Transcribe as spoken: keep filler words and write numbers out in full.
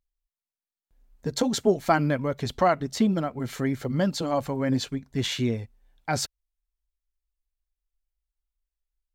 The TalkSport Fan Network is proudly teaming up with Free for Mental Health Awareness Week this year. As